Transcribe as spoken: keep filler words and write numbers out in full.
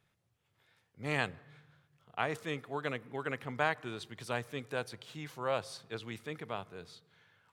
Man, I think we're going to we're going to come back to this because I think that's a key for us as we think about this.